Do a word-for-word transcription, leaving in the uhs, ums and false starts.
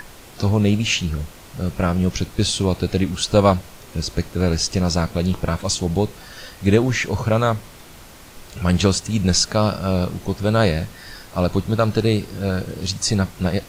toho nejvyššího právního předpisu, a to je tedy ústava, respektive Listina základních práv a svobod, kde už ochrana manželství dneska ukotvena je, ale pojďme tam tedy říci na, na